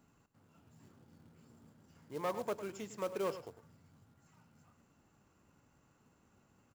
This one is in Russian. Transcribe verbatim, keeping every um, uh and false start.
Не могу подключить смотрешку.